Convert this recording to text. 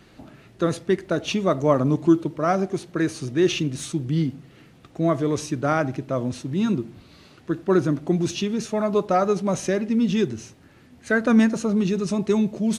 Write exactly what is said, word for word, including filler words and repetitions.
Então, a expectativa agora, no curto prazo, é que os preços deixem de subir com a velocidade que estavam subindo, porque, por exemplo, combustíveis foram adotadas uma série de medidas. Certamente essas medidas vão ter um custo